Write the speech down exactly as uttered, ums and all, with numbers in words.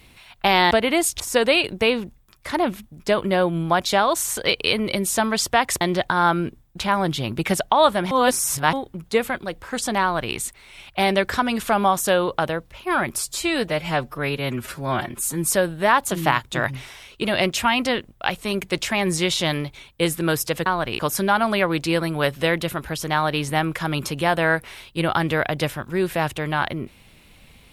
And but it is so they they kind of don't know much else in, in some respects, and um, challenging because all of them have different like personalities, and they're coming from also other parents too that have great influence, and so that's a factor, mm-hmm. you know. And trying to, I think the transition is the most difficult. So not only are we dealing with their different personalities, them coming together, you know, under a different roof after not. In,